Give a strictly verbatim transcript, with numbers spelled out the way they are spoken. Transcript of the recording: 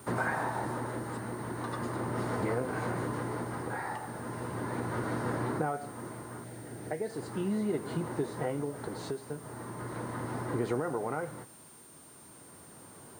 Again. Now, it's, I guess it's easy to keep this angle consistent because remember, when I